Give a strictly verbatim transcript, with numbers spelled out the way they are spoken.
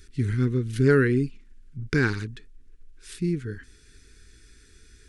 You have a very bad fever.